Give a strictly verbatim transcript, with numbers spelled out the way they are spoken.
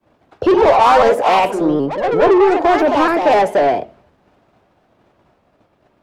People always ask me, where do you record your podcast at?